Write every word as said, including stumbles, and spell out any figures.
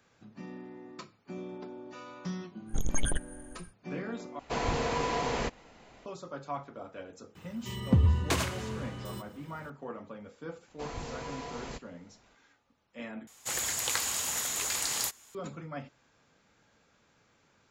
There's our close-up. I talked about that. It's a pinch of the four strings on my B minor chord. I'm playing the fifth, fourth, second, and third strings, and I'm putting my